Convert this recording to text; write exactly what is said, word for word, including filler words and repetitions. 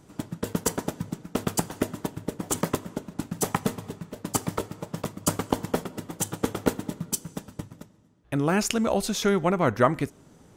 And last, let me also show you one of our drum kits.